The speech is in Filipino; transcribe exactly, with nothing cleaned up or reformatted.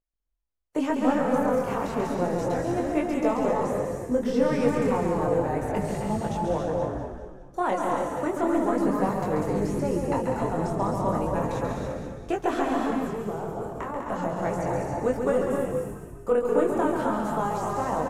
They had one-ounce cashmere sweaters starting at fifty dollars, luxurious Italian leather bags, and so much more. Plus, Quince only works with factories that use safe, ethical, and responsible manufacturing. Get the high-end you love without the high price tag with Quince. Go to quince dot com slash style